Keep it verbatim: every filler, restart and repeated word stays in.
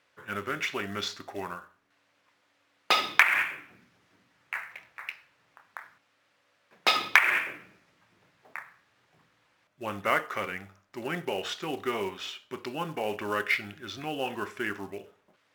and eventually missed the corner. When back cutting, the wing ball still goes, but the one ball direction is no longer favorable.